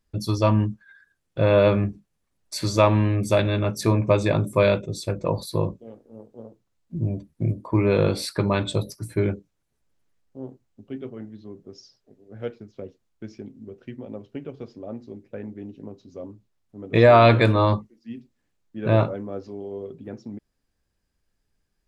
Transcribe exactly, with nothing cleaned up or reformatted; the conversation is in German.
zusammen, ähm, zusammen seine Nation quasi anfeuert. Das ist halt auch so Ja, ja, ja. ein, ein cooles Gemeinschaftsgefühl. Hm. Und bringt auch irgendwie so, das hört sich jetzt vielleicht ein bisschen übertrieben an, aber es bringt auch das Land so ein klein wenig immer zusammen, wenn man das so in Ja, der genau. Perspektive sieht, wie dann auf Ja. einmal so die ganzen